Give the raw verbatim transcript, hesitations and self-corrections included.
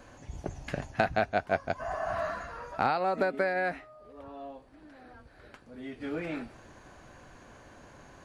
Halo Teteh. Hello. What are you doing?